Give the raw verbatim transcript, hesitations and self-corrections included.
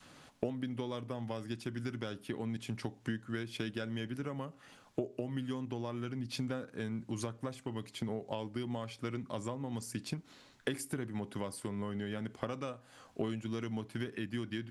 on bin dolardan vazgeçebilir belki, onun için çok büyük ve şey gelmeyebilir ama o on milyon dolarların içinden uzaklaşmamak için, o aldığı maaşların azalmaması için ekstra bir motivasyonla oynuyor. Yani para da oyuncuları motive ediyor diye